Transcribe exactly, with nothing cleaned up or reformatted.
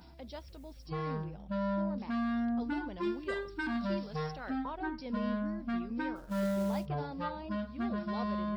adjustable steering wheel, floor mats, aluminum wheels, keyless start, auto-dimming rear view mirror. If you like it online, you'll love it in